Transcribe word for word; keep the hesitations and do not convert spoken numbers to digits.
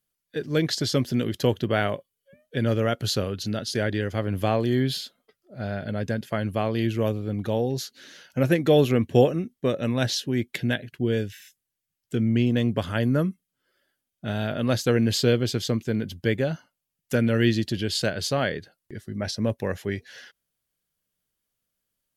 it links to something that we've talked about in other episodes, and that's the idea of having values uh, and identifying values rather than goals. And I think goals are important, but unless we connect with the meaning behind them, uh, unless they're in the service of something that's bigger, then they're easy to just set aside if we mess them up or if we